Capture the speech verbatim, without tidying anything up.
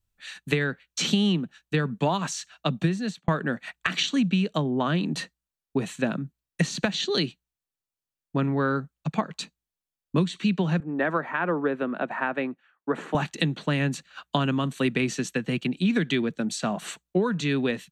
their team, their boss, a business partner actually be aligned with them, especially when we're apart. Most people have never had a rhythm of having reflect and plans on a monthly basis that they can either do with themselves or do with